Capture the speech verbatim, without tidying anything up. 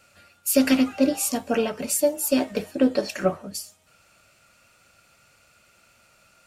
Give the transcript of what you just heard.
Se caracteriza por la presencia de frutos rojos.